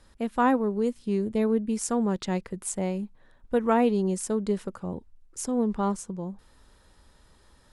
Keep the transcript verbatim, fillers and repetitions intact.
If I were with you, there would be so much I could say, but writing is so difficult, so impossible.